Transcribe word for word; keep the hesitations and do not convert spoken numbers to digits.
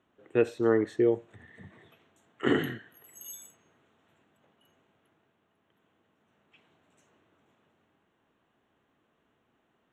piston ring seal.